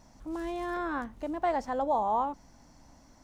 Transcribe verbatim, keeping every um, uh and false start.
ทำไมอ่ะแกไม่ไปกับฉันแล้วหรอ